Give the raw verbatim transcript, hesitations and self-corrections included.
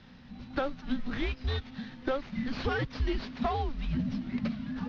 dass es regnet, dass es heute nicht taub wird.